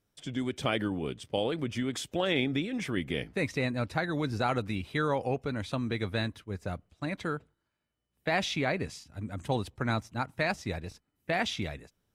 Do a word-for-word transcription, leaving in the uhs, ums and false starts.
to do with Tiger Woods. Paulie, would you explain the injury game? Thanks, Dan. Now, Tiger Woods is out of the Hero Open or some big event with a plantar fasciitis. I'm, I'm told it's pronounced not fasciitis, fasciitis.